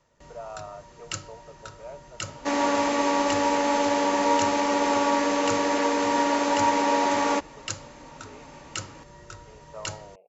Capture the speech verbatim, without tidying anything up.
Pra ter um tom da conversa. Então,